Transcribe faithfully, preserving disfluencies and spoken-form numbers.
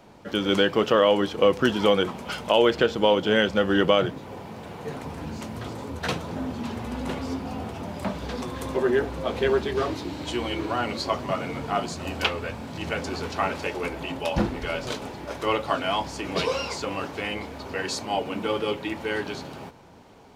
That Coach Hart always uh, preaches on it. Always catch the ball with your hands, never your body. Over here, uh, Cameron T. Robinson. Julian, Ryan was talking about, and obviously you know that defenses are trying to take away the deep ball from you guys. Go to Carnell, seemed like a similar thing. It's a very small window though, deep there. Just